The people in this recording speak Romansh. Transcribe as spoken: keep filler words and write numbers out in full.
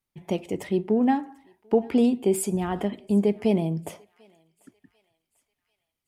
architect da tribuna, buca pli designader indepenent.